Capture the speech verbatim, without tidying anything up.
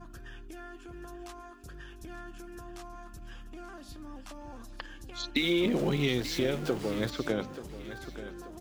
Sí, oye, es cierto, con eso que, con eso que